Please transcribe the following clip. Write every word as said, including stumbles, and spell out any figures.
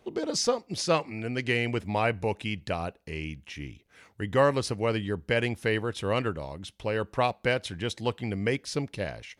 little bit of something something in the game with my bookie dot a g. Regardless of whether you're betting favorites or underdogs, player prop bets, or just looking to make some cash,